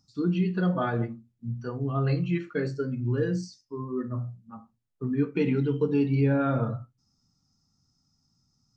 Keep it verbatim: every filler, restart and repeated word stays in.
estude e trabalhe. Então, além de ficar estudando inglês, por, na, na, por meio período eu poderia